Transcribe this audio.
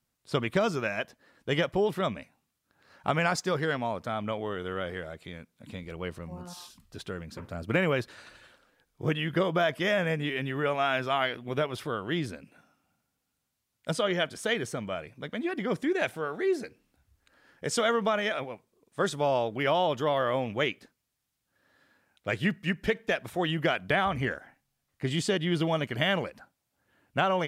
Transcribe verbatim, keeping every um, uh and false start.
So because of that, they got pulled from me. I mean, I still hear them all the time. Don't worry, they're right here. I can't, I can't get away from them. Wow. It's disturbing sometimes. But anyways, when you go back in and you and you realize, all right, well, that was for a reason. That's all you have to say to somebody. Like, man, you had to go through that for a reason. And so everybody, well, first of all, we all draw our own weight. Like you, you picked that before you got down here because you said you was the one that could handle it. Not only